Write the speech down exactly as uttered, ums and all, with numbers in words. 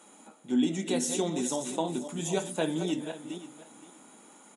de l'éducation des enfants de plusieurs familles et de